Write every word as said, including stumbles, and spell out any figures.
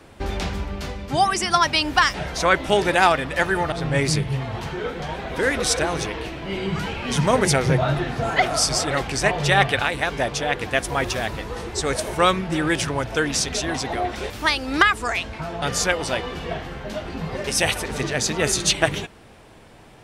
What was it like being back? So I pulled it out and everyone was amazing. Very nostalgic. There's moments I was like, this is, you know, because that jacket, I have that jacket, that's my jacket. So it's from the original one thirty-six years ago. Playing Maverick. On set was like, is that, I said, yes, it's a jacket.